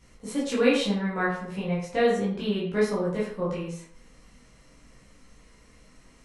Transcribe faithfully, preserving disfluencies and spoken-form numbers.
The situation, remarked the Phoenix, does, indeed, bristle with difficulties.